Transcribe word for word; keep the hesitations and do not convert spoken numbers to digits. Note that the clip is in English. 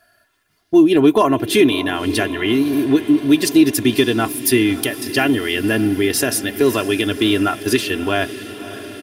well, you know, we've got an opportunity now in January. We, we just needed to be good enough to get to January and then reassess. And it feels like we're going to be in that position where